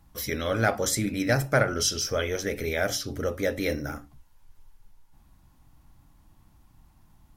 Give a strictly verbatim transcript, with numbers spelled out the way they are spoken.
proporcionó la posibilidad para los usuarios de crear su propia tienda.